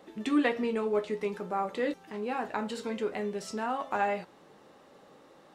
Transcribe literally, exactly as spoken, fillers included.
Do let me know what you think about it. And yeah, I'm just going to end this now. I